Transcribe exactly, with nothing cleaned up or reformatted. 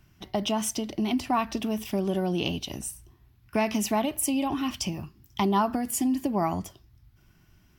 adjusted and interacted with for literally ages. Greg has read it so you don't have to, and now births into the world